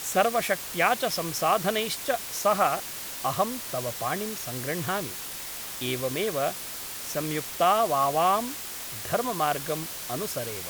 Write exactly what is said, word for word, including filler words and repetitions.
सर्वशक्त्या च संसाधनैश्च सह अहं तव पाणिं सङ्गृह्णामि। एवमेव संयुक्तावावां धर्ममार्गम् अनुसरेव।